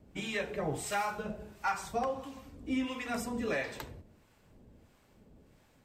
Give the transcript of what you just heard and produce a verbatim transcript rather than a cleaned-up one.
Via, calçada, asfalto e iluminação de L E D.